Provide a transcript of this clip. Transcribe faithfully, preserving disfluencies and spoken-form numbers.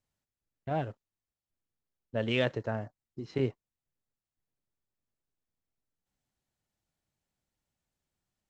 Claro, la liga te está. Sí, sí.